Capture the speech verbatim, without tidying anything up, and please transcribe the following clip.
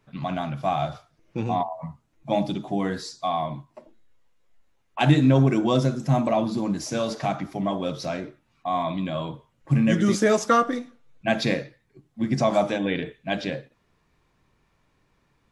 my nine to five, mm-hmm. um, going through the course. Um, I didn't know what it was at the time, but I was doing the sales copy for my website. Um, you know, putting everything. You do sales copy? Not yet. We can talk about that later. Not yet.